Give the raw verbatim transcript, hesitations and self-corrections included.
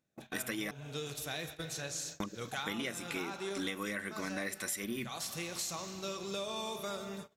está llegando una peli, así que le voy a recomendar esta serie.